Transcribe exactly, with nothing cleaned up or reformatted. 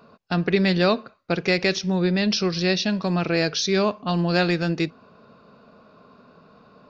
En primer lloc, perquè aquests moviments sorgeixen com a reacció al model identitari